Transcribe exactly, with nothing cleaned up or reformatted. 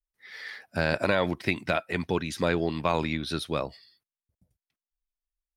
Uh, and I would think that embodies my own values as well.